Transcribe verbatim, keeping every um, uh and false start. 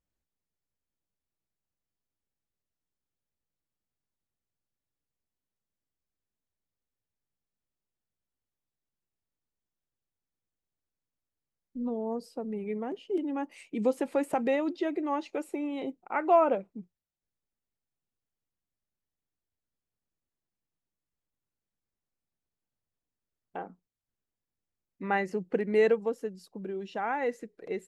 Nossa, amiga, imagine, mas... E você foi saber o diagnóstico assim agora. Ah, mas o primeiro você descobriu já esse, esse